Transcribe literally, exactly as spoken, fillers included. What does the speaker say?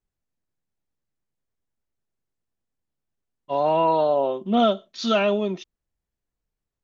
哦，那治安问题。